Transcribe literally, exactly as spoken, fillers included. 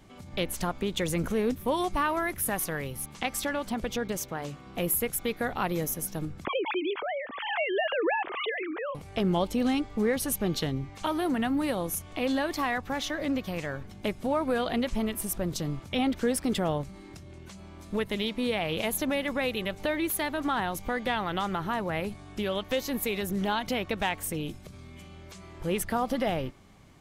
Its top features include full power accessories, external temperature display, a six-speaker audio system, a multi-link rear suspension, aluminum wheels, a low tire pressure indicator, a four-wheel independent suspension, and cruise control. With an E P A estimated rating of thirty-seven miles per gallon on the highway, fuel efficiency does not take a backseat. Please call today.